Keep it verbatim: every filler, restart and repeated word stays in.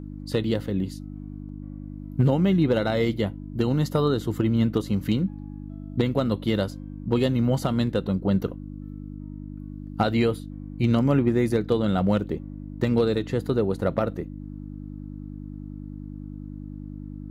sería feliz. ¿No me librará ella de un estado de sufrimiento sin fin? Ven cuando quieras, voy animosamente a tu encuentro. Adiós, y no me olvidéis del todo en la muerte. Tengo derecho a esto de vuestra parte.